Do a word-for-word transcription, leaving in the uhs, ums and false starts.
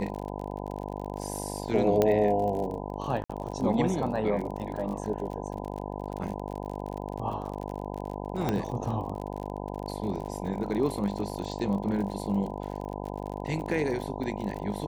するので、はい、こっちの思いつかないような展開にするということですね。はい。なので、なるほど。そうですね。だから要素の一つとしてまとめると、その展開が予測できない、予測